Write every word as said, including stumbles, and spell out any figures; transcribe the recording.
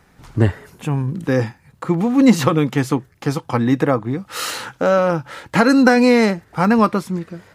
네. 좀, 네. 그 부분이 저는 계속, 계속 걸리더라고요. 어, 다른 당의 반응 어떻습니까?